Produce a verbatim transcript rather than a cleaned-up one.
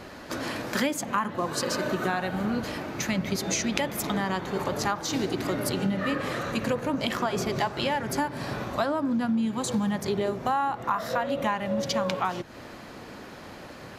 დღეს არ გვაქვს ესეთი გარემო, ჩვენთვის მშვიდად წყნარად ვიყოთ სახლში, ვიკითხოთ წიგნები. ვფიქრობ, რომ ეხლა ის ეტაპია, როცა ყველამ უნდა მიიღოს მონაწილეობა ახალი გარემოს ჩამოყალიბებაში.